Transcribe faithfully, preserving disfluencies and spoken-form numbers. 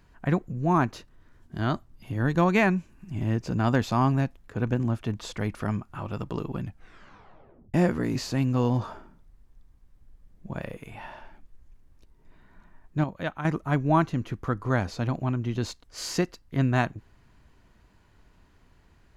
I don't want... Well, here we go again. It's another song that could have been lifted straight from Out of the Blue in every single way. No, I, I want him to progress. I don't want him to just sit in that